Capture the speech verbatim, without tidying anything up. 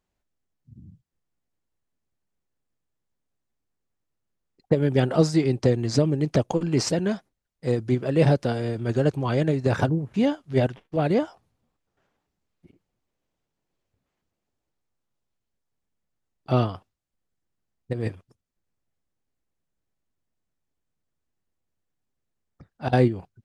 تمام، يعني قصدي انت النظام ان انت كل سنة آه، بيبقى ليها ت- مجالات معينة يدخلوهم فيها بيعرضوا عليها. اه. تمام. ايوه.